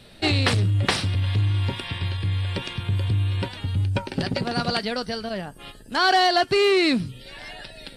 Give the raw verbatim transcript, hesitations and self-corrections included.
लतीफ वाला जेड़ो चलता यार नारे लतीफ